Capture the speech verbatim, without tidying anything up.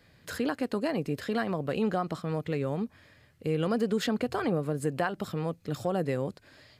התחילה קטוגנית, היא התחילה עם ארבעים גרם פחמימות ליום, לא מדדו שם קטונים, אבל זה דל פחמימות לכל הדעות,